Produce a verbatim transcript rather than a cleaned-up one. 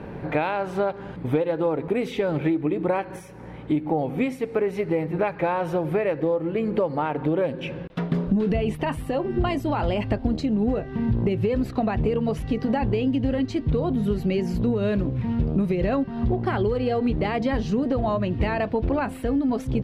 Casa, o vereador Christian Riboli Bratz, e com o vice-presidente da casa, o vereador Lindomar Durante. Muda a estação, mas o alerta continua. Devemos combater o mosquito da dengue durante todos os meses do ano. No verão, o calor e a umidade ajudam a aumentar a população do mosquito